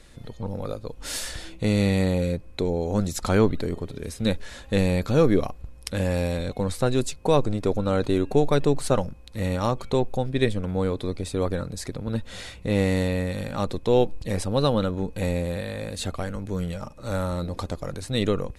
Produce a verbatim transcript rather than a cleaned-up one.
このままだと。えー、っと、本日火曜日ということでですね、えー、火曜日は、えー、このスタジオチックワークにて行われている公開トークサロン、えー、アークトークコンピレーションの模様をお届けしているわけなんですけどもね、えー、アートと、えー、様々な分、えー、社会の分野の方からですね、いろいろ